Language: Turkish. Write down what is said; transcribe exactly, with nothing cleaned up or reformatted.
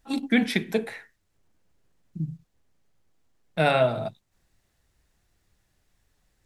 İlk gün çıktık. Ee,